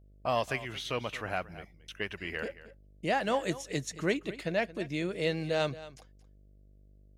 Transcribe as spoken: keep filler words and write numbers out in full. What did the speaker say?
Oh, thank you so much for having me. It's great to be here. Yeah, no, it's it's great to connect with you. And um,